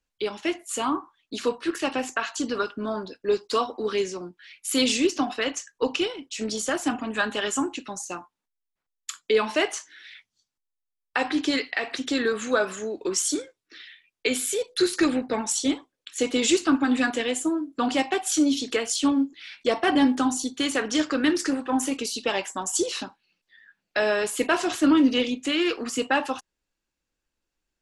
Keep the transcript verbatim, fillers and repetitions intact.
Et en fait, ça, il ne faut plus que ça fasse partie de votre monde, le tort ou raison. C'est juste, en fait, ok, tu me dis ça, c'est un point de vue intéressant que tu penses ça. Et en fait, appliquez, appliquez-le vous à vous aussi. Et si tout ce que vous pensiez, c'était juste un point de vue intéressant, donc il n'y a pas de signification, il n'y a pas d'intensité, ça veut dire que même ce que vous pensez qui est super expansif, euh, ce n'est pas forcément une vérité ou ce n'est pas forcément